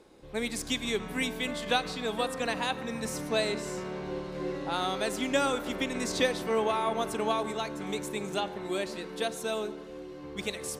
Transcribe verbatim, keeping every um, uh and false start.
Let me just give you a brief introduction of what's going to happen in this place. Um, as you know, if you've been in this church for a while, once in a while we like to mix things up in worship just so we can express